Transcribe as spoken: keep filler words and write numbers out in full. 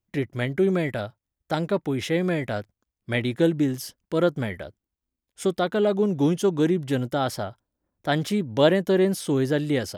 ट्रिटमँटूय मेळटा, तांकां पयशेय मेळटात, मॅडिकल बिल्स, परत मेळटात. सो ताका लागून गोंयचो गरीब जनता आसा, तांची बरे तरेन सोय जाल्ली आसा.